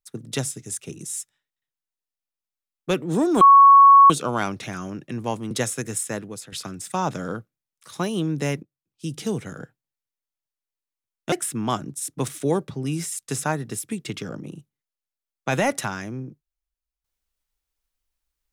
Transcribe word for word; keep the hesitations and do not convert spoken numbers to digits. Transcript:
with Jessica's case. But rumors around town involving Jessica said was her son's father claim that he killed her. Six months before police decided to speak to Jeremy. By that time,